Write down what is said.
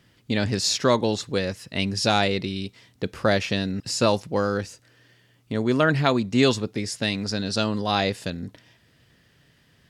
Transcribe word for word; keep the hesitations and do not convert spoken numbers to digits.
you know, his struggles with anxiety, depression, self-worth. You know, we learn how he deals with these things in his own life, and